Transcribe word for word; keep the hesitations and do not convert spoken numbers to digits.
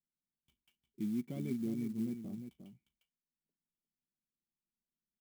Èyíká lè gbé onígun mẹ́ta.